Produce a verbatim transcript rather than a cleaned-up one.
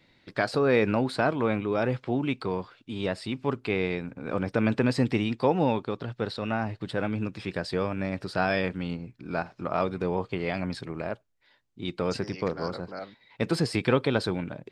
El caso de no usarlo en lugares públicos y así porque honestamente me sentiría incómodo que otras personas escucharan mis notificaciones, tú sabes, mi, la- los audios de voz que llegan a mi celular y todo ese Sí, tipo de claro, cosas. claro. Entonces sí, creo que la segunda.